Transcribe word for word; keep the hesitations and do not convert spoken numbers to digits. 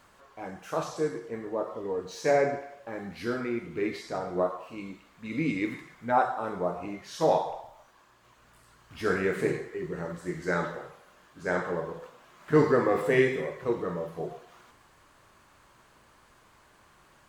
and trusted in what the Lord said and journeyed based on what he believed, not on what he saw. Journey of faith. Abraham's the example. Example of a pilgrim of faith or a pilgrim of hope.